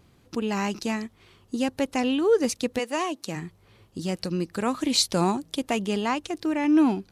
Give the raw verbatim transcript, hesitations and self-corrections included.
πουλάκια, για πεταλούδες και παιδάκια, για το μικρό Χριστό και τα αγγελάκια του ουρανού.